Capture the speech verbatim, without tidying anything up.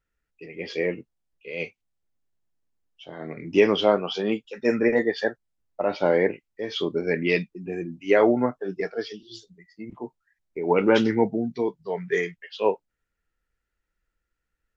tiene que ser, ¿qué? O sea, no entiendo, o sea, no sé ni qué tendría que ser para saber eso, desde el, día- desde el día uno hasta el día trescientos sesenta y cinco que vuelve al mismo punto donde empezó.